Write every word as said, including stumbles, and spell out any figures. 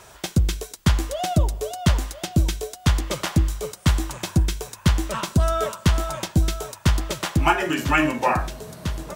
My name is Raymond Barr.